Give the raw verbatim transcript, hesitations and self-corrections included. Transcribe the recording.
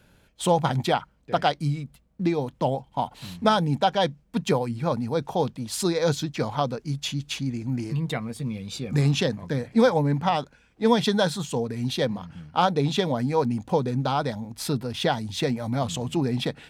收盘价大概一六多、哦嗯、那你大概不久以后你会扣抵四月二十九号的一七七零零。您讲的是年线吗？年线，对，因为我们怕，因为现在是守年线嘛，嗯、啊，年线完以后你破连打两次的下影线，有没有守住年线？